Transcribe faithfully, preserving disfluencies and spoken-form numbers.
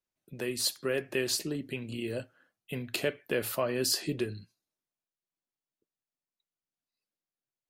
They spread their sleeping gear and kept their fires hidden.